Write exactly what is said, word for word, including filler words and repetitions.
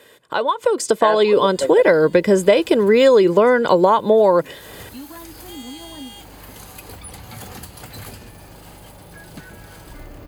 I want folks to follow Absolutely. you on Twitter because they can really learn a lot more.